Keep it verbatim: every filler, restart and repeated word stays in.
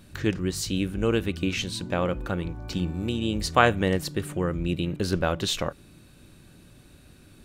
could receive notifications about upcoming team meetings five minutes before a meeting is about to start.